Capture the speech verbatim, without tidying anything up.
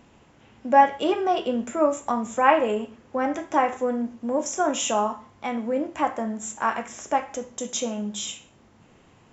But it may improve on Friday when the typhoon moves onshore and wind patterns are expected to change.